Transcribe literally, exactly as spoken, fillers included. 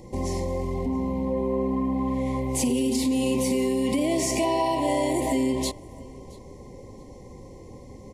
Teach me to discover the